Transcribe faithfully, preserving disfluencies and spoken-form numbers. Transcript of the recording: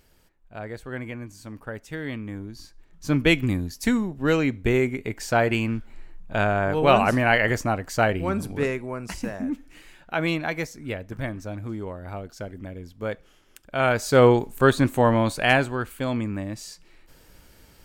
Uh, I guess we're going to get into some Criterion news. Some big news. Two really big, exciting... Uh, well, well I mean, I, I guess not exciting. One's big, one's sad. I mean, I guess, yeah, it depends on who you are, how exciting that is. But uh, so, first and foremost, as we're filming this,